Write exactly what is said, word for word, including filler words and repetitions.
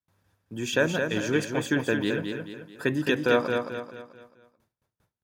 Duchesne est jurisconsulte habile, prédicateur